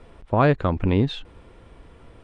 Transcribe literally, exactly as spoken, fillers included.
fire companies,